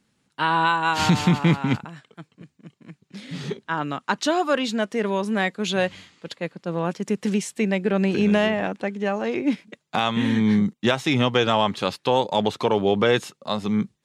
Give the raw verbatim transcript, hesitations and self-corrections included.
Á, áno. A čo hovoríš na tie rôzne, akože, počkaj, ako to voláte, tie twisty, negrony iné a tak ďalej? Um, ja si ich neobjednávam často, alebo skoro vôbec.